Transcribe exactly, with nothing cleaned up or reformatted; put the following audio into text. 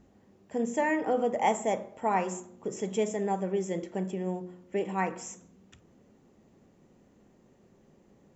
concern over the asset price could suggest another reason to continue rate hikes